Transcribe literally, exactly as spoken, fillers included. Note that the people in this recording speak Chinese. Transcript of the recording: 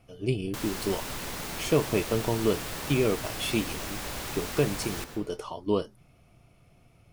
另一著作《社会分工论》第二版序言有更进一步的讨论。